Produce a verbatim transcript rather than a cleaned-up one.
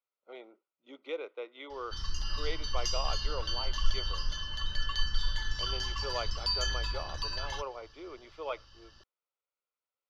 I mean, you get it, that you were created by God. You're a life giver. And then you feel like, I've done my job, and now what do I do? And you feel like